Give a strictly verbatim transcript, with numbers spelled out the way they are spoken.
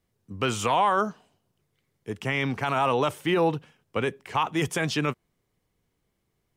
bizarre. It came kind of out of left field, but it caught the attention of